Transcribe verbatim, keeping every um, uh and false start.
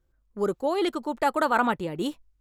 ஒரு கோயிலுக்கு கூப்பிட்டா கூட வர மாட்டியாடி?